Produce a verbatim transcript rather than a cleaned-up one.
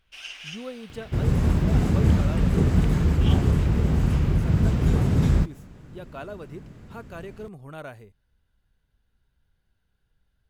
युएईच्या अल झझ्रा प्रयोगशाळामध्ये सत्तावीस पाच पंचवीस या कालावधीत हा कार्यक्रम होणार आहे.